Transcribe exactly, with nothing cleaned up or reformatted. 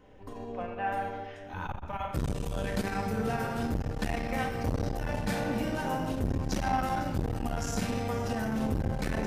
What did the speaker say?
Pandang apapun mereka bilang, tekadku takkan hilang, jalanku masih panjang.